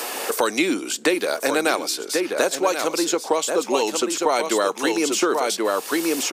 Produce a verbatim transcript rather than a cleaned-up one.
For news, data, and analysis. That's why companies across the globe subscribe to our premium service.